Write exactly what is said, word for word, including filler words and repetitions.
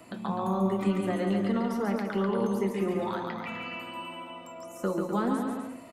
all the things that, and you can also add cloves if you want. So once